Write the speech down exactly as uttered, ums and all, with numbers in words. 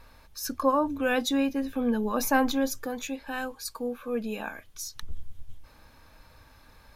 Sokoloff graduated from the Los Angeles Country High School for the Arts.